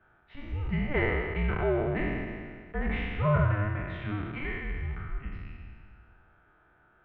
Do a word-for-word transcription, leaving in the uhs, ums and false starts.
She did, in all this, an extraordinary mixture of innocence and cruelty.